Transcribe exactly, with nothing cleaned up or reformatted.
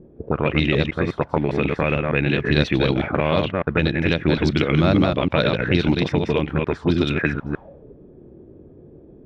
الرئيسية لتخلص الفارق بين الائتلاف والإحرار بين الائتلاف وحزب العمال مع بقاء الأخير متصدرا في تصويت الحزب.